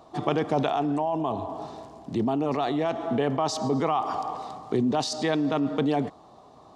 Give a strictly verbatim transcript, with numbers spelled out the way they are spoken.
kepada keadaan normal di mana rakyat bebas bergerak, perindustrian dan perniagaan